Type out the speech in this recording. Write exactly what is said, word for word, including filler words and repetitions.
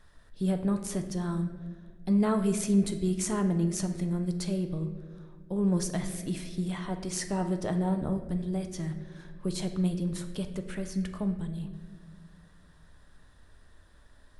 He had not sat down, and now he seemed to be examining something on the table, almost as if he had discovered an unopened letter which had made him forget the present company.